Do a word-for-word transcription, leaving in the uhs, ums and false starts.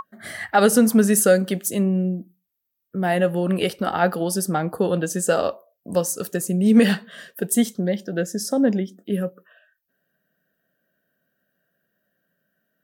Aber sonst muss ich sagen, gibt's in meiner Wohnung echt nur ein großes Manko und das ist auch was, auf das ich nie mehr verzichten möchte, und das ist Sonnenlicht. Ich hab